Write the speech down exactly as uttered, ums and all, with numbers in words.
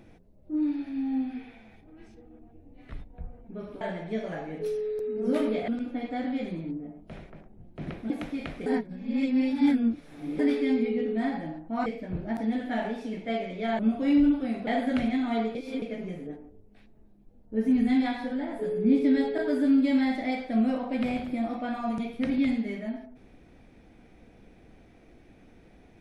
Doktorlar yığılabilir. Zor ya, bunu kaytar verin şimdi. Nasıl gitti? Yemeğin, sadece yürümedim. Hayatım, aslında farklı işe gitti. Ya bunu koyun, bunu koyun. Her zamanın aile işe getirgizdi. Özünüzden yaşırlarsınız. Neçimette kızım gemeç aytdım, ve opa gaytken, opan alıga kirgin dedim.